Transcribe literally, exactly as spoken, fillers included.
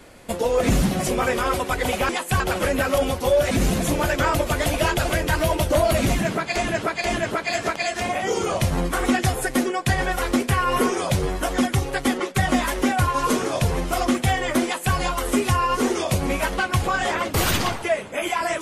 Motores, súmale mambo pa' que mi gata sata prenda los motores, súmale mambo pa' que mi gata prenda los motores, pa' que le, pa' que le, pa' que le, pa' que le dé duro. Mami, ya yo sé que tú no te me vas a quitar duro. Lo que me gusta es que tú te dejas llevar duro. Todos los weekends ella sale a vacilar duro. Mi gata no pareja porque ella le